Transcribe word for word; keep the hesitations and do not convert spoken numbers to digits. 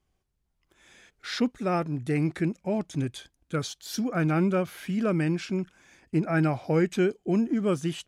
Schubladendenken ordnet das Zueinander vieler Menschen in einer heute unübersichtbaren